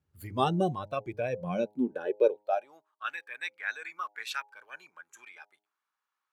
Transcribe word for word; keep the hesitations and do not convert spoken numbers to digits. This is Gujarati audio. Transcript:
વિમાનમાં માતાપિતાએ બાળકનું ડાયપર ઉતાર્યું અને તેને ગેલેરીમાં પેશાબ કરવાની મંજૂરી આપી.